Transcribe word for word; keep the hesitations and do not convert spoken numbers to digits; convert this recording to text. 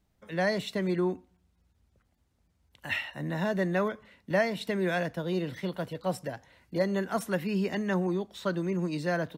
لا يشتمل أن هذا النوع لا يشتمل على تغيير الخلقة قصدا، لأن الأصل فيه أنه يقصد منه إزالة